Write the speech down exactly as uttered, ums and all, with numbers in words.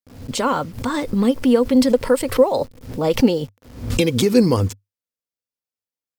job, but might be open to the perfect role, like me. In a given month,